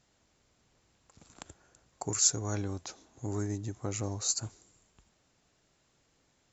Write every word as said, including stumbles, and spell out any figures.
курсы валют выведи пожалуйста